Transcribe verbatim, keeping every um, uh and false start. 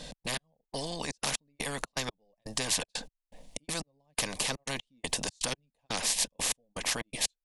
Now all is utterly irreclaimable and desert. Even the lichen cannot adhere to the stony casts of former trees.